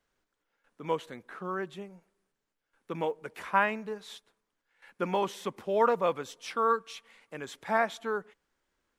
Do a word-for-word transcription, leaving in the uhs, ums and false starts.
the most encouraging, the, mo- the kindest, the most supportive of his church and his pastor